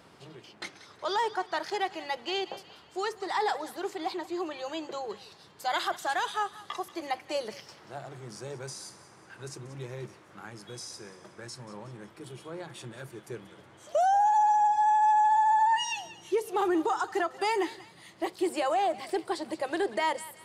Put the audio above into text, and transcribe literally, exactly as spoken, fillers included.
والله كتر خيرك انك جيت في وسط القلق والظروف اللي احنا فيهم اليومين دول. بصراحه بصراحه خفت انك تلغي. لا الغي ازاي بس؟ احنا لسه بنقول يا هادي. انا عايز بس باسم وروان يركزوا شويه عشان نقفل الترم ده. يسمع من بقك ربنا. ركز يا واد، هسيبكوا عشان تكملوا الدرس.